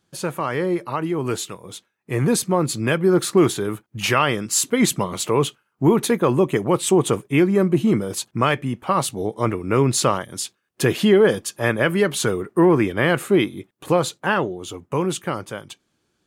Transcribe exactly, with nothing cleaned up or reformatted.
S F I A audio listeners, in this month's Nebula exclusive, Giant Space Monsters, we'll take a look at what sorts of alien behemoths might be possible under known science. To hear it and every episode early and ad-free, plus hours of bonus content,